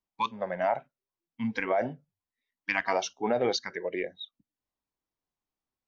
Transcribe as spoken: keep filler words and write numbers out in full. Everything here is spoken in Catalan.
pot nomenar un treball per a cadascuna de les categories.